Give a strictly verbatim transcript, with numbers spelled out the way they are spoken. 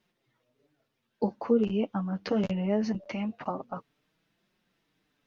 ukuriye amatorero ya Zion Temple